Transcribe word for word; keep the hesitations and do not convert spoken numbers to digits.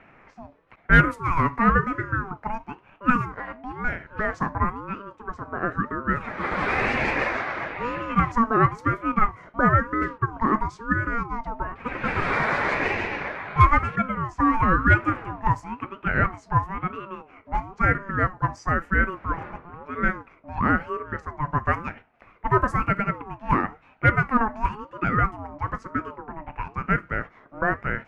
Harusnya kalau memang mau kritik, ya yang adil lah. Dosa beraninya ini cuma sama aku doang. Ini kan sama Anies Baswedan, malah melempem gak ada suaranya coba. Ya tapi menurut saya wajar juga sih ketika Anies Baswedan ini gencar melakukan safari politik menjelang di akhir masa jabatannya. Kenapa saya katakan demikian? Karena kalau dia ini tidak lagi menjabat sebagai gubernur D K I Jakarta, maka